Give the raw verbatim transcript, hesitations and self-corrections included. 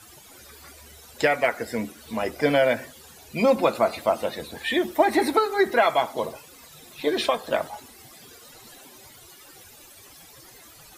chiar dacă sunt mai tânără, nu pot face față acestor. Și faceți-vă voi treaba acolo. Și ele își fac treaba.